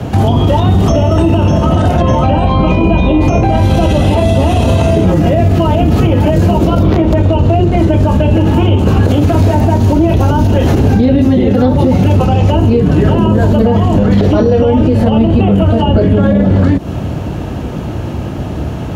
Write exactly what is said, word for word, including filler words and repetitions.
ये भी मेरी तरफ से ये पार्लियामेंट के समय की